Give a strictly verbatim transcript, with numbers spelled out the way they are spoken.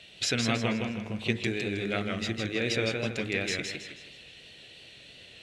Pues nomás con, con gente de, de la municipalidad y se da cuenta que hace.